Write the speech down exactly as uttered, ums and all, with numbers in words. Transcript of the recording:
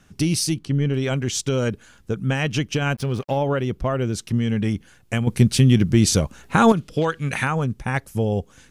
D C community understood that Magic Johnson was already a part of this community and will continue to be so. How important, how impactful